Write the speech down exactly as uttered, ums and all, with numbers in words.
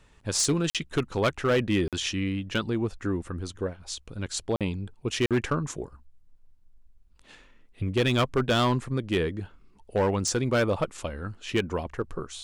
As soon as she could collect her ideas, she gently withdrew from his grasp and explained what she had returned for. In getting up or down from the gig, or when sitting by the hut fire, she had dropped her purse.